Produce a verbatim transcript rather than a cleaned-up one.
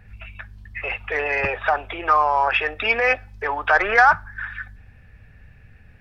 Este, Santino Gentile debutaría.